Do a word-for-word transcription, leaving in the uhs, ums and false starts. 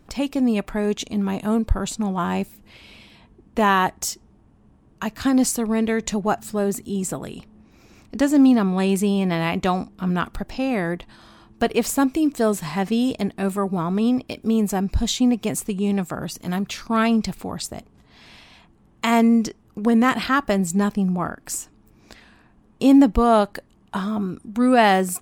taken the approach in my own personal life that I kind of surrender to what flows easily. It doesn't mean I'm lazy and I don't, I'm not prepared, but if something feels heavy and overwhelming, it means I'm pushing against the universe and I'm trying to force it. And when that happens, nothing works. In the book, um, Ruiz